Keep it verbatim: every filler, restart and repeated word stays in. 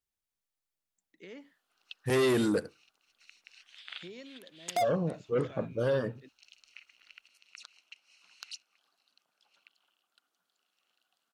ايه؟ هيل. هيل ماشي، اه، لا سؤال سؤال. حباك.